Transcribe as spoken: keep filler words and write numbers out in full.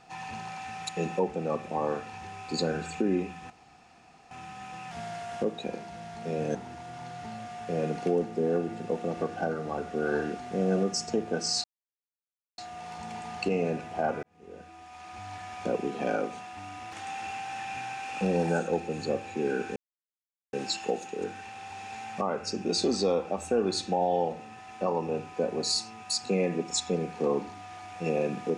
and open up our Designer three. Okay, and and aboard there we can open up our pattern library, and let's take a scanned pattern here that we have, and that opens up here in, in Sculptor. Alright, so this was a, a fairly small element that was scanned with the scanning probe, and with